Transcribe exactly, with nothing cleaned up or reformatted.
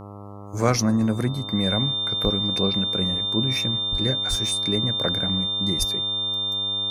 Важно не навредить мерам, которые мы должны принять в будущем для осуществления Программы действий.